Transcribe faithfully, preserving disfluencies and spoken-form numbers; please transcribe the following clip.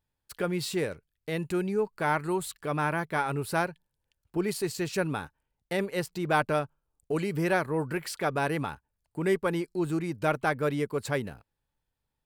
Commissioner Antonio Carlos कमाराका अनुसार police स्टेसनमा एमएसटीबाट Oliveira रोड्रिग्सका बारेमा कुनै पनि उजुरी दर्ता गरिएको छैन।